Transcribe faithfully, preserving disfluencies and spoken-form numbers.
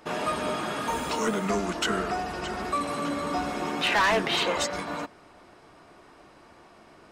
Point of no return. Tribe shift.